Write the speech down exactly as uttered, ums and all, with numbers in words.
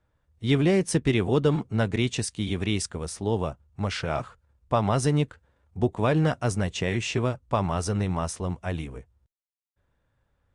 является переводом на греческий еврейского слова «машиах» – «помазанник», буквально означающего «помазанный маслом оливы».